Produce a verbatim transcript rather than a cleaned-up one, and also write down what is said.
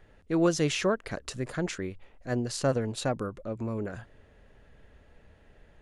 It was a shortcut to the country and the southern suburb of Mona.